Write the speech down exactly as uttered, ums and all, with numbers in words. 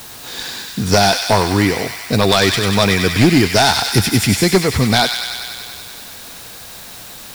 that are real and allow you to earn money. And the beauty of that, if, if you think of it from that